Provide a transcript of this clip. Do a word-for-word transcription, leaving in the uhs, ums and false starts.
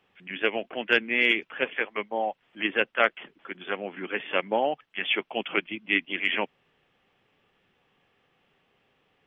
Nous avons condamné très fermement les attaques que nous avons vues récemment, bien sûr contre des dirigeants